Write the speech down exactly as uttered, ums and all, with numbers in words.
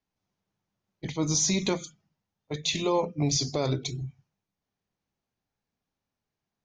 It was the seat of Ichilo Municipality.